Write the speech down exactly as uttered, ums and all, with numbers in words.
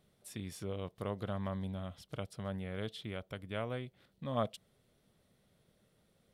s programami na spracovanie reči a tak ďalej. No a